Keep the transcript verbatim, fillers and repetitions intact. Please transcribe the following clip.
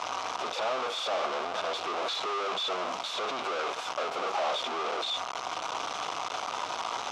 The town of Simon has been experiencing steady growth over the past years.